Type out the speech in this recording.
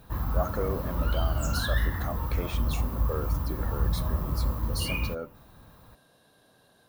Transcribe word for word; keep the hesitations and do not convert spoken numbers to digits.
Rocco and Madonna suffered complications from the birth due to her experiencing placenta